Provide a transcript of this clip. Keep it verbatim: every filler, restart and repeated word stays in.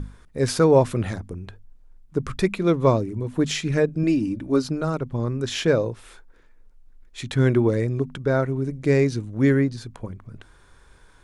As so often happened, the particular volume of which she had need was not upon the shelf. She turned away and looked about her with a gaze of weary disappointment.